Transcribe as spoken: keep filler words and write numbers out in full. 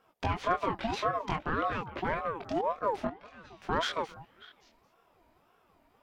Der Verwirklichung der wahren Pläne und Ideen aufwendigen Vorschriften.